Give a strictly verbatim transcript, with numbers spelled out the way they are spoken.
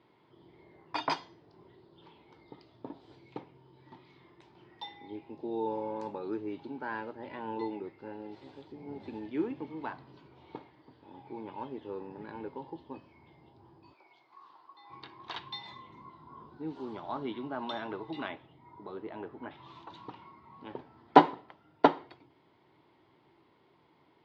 Như con cua bự thì chúng ta có thể ăn luôn được cái chân dưới của các bạn. Cua nhỏ thì thường mình ăn được có khúc thôi. Nếu cua nhỏ thì chúng ta mới ăn được có khúc này, cua bự thì ăn được khúc này.